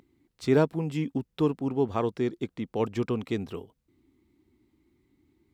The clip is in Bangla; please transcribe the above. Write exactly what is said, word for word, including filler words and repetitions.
চেরাপুঞ্জি উত্তর পূর্ব ভারতের একটি পর্যটন কেন্দ্র।